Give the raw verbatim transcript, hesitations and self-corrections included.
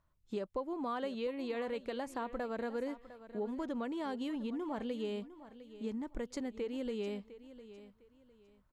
எப்பவும் மாலை ஏழு ஏழரைக்கெல்லாம் சாப்பிட வர்றவரு ஒன்பது மணி ஆகியும் இன்னும் வரலையே. என்ன பிரச்சனை தெரியலையே.